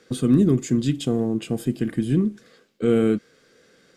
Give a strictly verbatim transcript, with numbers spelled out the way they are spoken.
insomnie, donc tu me dis que tu en, tu en fais quelques-unes. Euh,